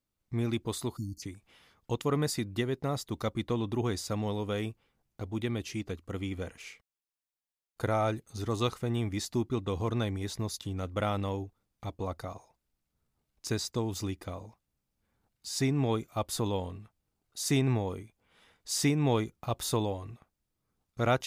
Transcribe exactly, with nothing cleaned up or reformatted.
Milí poslucháči, otvorme si devätnástu kapitolu druhej Samuelovej a budeme čítať prvý verš. Kráľ s rozochvením vystúpil do hornej miestnosti nad bránou a plakal. Cestou vzlikal. Syn môj Absalón, syn môj, syn môj Absalón. Radšej